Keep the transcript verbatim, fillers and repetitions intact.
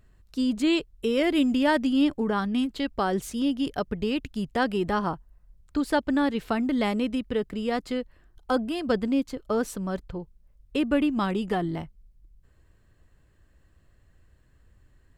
की जे air India दियें उड़ानें च पालसियें गी अपडेट कीता गेदा हा, तुस अपना रिफंड लैने दी प्रक्रिया च अग्गें बधने च असमर्थ ओ, एह् बड़ी माड़ी गल्ल ऐ।